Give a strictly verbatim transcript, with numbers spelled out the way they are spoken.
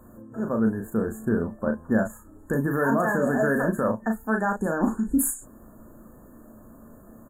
I have other news stories too, but yes. Thank you very I'm much. That was a great I, intro. I forgot the other ones.